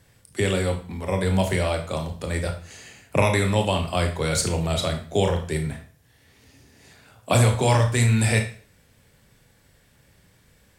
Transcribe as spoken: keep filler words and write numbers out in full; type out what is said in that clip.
vielä jo Radio Mafia-aikaa, mutta niitä Radio Novan aikoja. Silloin mä sain kortin, ajokortin, he